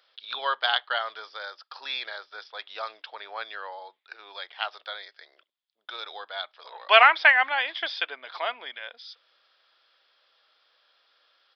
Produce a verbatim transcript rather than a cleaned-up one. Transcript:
your background is as clean as this, like, young twenty-one-year-old who, like, hasn't done anything good or bad for the world. But I'm saying I'm not interested in the cleanliness.